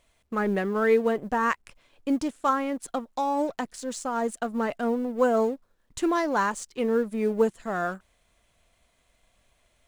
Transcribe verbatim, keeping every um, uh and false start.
My memory went back, in defiance of all exercise of my own will, to my last interview with her.